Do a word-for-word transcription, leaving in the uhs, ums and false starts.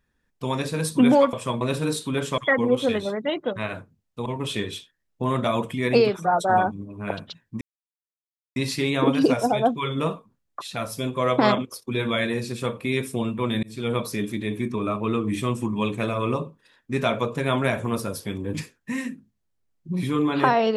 তোমাদের সাথে স্কুলের সব বোর্ডটা আমাদের সাথে স্কুলের সব পর্ব দিয়ে চলে শেষ। যাবে তাই তো? হ্যাঁ, তোমার পর্ব শেষ, কোনো ডাউট ক্লিয়ারিং এ ক্লাস কিছু বাবা! হবে না। হ্যাঁ, দিয়ে সেই আমাকে এ সাসপেন্ড বাবা! করলো। সাসপেন্ড করার পর হ্যাঁ। আমরা স্কুলের বাইরে এসে সবকে ফোন টোন এনেছিল, সব সেলফি টেলফি তোলা হলো, ভীষণ ফুটবল খেলা হলো। দিয়ে তারপর থেকে আমরা এখনো সাসপেন্ডেড। ভীষণ মানে হায়